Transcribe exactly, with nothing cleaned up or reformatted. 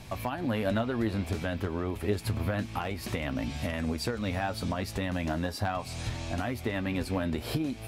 Finally, another reason to vent a roof is to prevent ice damming, and we certainly have some ice damming on this house. And ice damming is when the heat